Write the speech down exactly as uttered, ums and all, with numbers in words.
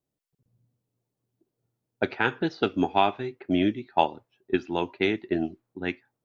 A campus of Mohave Community College is located in Lake